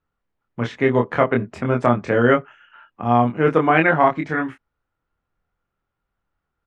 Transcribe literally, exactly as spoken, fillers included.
Mushkegowuk Cup in Timmins, Ontario. Um, it was a minor hockey tournament